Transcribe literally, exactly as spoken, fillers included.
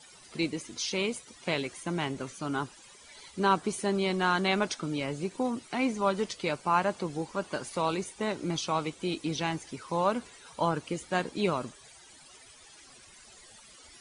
trideset šest Feliksa Mendelsona. Napisan je na nemačkom jeziku, a izvođački aparat obuhvata soliste, mešoviti i ženski hor, orkestar i orgu.